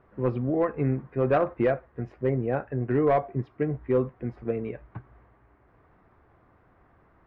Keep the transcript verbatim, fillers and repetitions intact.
He was born in Philadelphia, Pennsylvania, and grew up in Springfield, Pennsylvania.